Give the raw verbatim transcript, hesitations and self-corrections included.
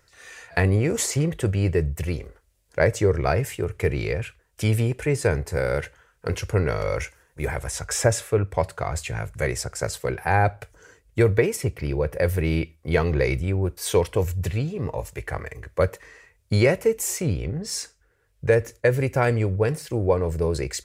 And you seem to be the dream, right? Your life, your career, T V presenter, entrepreneur, you have a successful podcast, you have very successful app. You're basically what every young lady would sort of dream of becoming. But yet it seems that every time you went through one of those experiences,